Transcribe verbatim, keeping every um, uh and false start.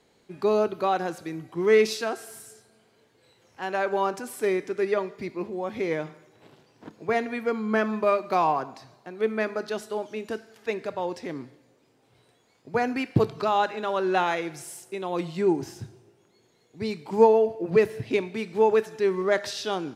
good. God has been gracious. And I want to say to the young people who are here, when we remember God, and remember just don't mean to think about him. When we put God in our lives, in our youth, we grow with him. We grow with direction.